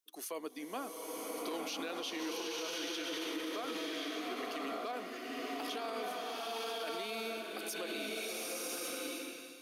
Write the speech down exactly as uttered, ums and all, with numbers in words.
תקופה מדהימה, פתאום שני אנשים יכולים להחליט שהם מקימים בנק, ומקימים בנק. עכשיו, אני עצמאי.